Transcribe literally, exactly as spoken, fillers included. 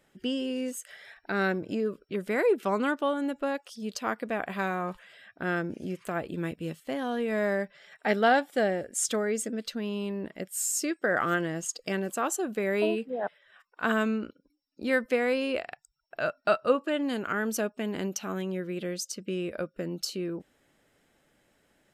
bees. Um, you, you're very vulnerable in the book. You talk about how um, you thought you might be a failure. I love the stories in between. It's super honest. And it's also very, oh, yeah. um, you're very uh, open and arms open and telling your readers to be open to